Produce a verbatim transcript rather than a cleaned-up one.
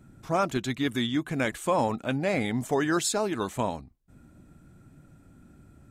Prompted to give the Uconnect phone a name for your cellular phone.